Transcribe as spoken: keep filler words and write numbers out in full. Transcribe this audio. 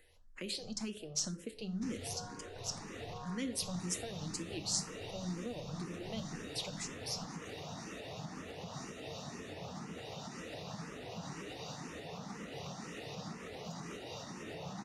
patiently taking some fifteen minutes to do the task, and then swung his phone into use, calling the roll and giving the men the instructions.